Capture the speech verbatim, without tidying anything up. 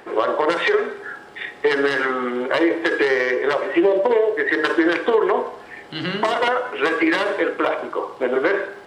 Banco Nación, en, el, ahí, este, en la oficina de Bo, que siempre tiene el turno, uh-huh. para retirar el plástico, ¿me entendés?